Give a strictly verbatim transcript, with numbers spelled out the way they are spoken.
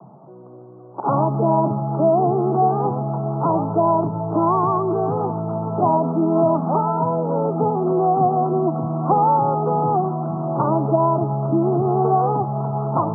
I got greater, I got stronger, got you higher than any hunger. I got a healer.